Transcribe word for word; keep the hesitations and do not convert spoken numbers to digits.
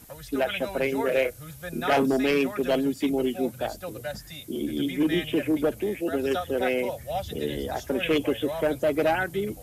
si lascia prendere dal momento, dall'ultimo risultato. Il giudizio sul Gattuso deve essere eh, a trecentosessanta gradi.